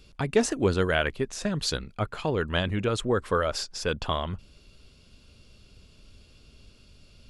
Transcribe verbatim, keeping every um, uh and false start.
"I guess it was Eradicate Sampson, a colored man who does work for us," said Tom.